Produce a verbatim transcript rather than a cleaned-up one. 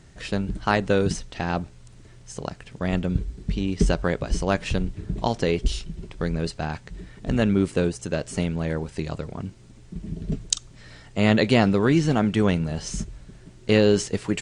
hide those, tab, select random, P, separate by selection, Alt H to bring those back, and then move those to that same layer with the other one. And again, the reason I'm doing this is if we